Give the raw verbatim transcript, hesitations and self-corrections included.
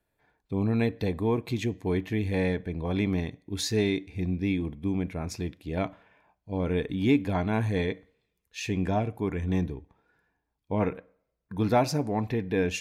तो उन्होंने टैगोर की जो पोइट्री है बंगाली में उसे हिंदी उर्दू में ट्रांसलेट किया और ये गाना है श्रृंगार को रहने दो। और गुलजार साहब वांटेड